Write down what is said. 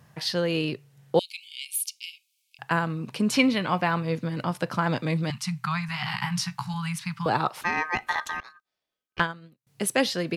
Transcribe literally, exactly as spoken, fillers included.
actually organised um, contingent of our movement, of the climate movement, to go there and to call these people out for um, especially